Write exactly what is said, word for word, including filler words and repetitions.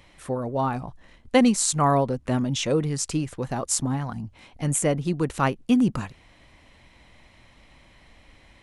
for a while. Then he snarled at them and showed his teeth without smiling, and said he would fight anybody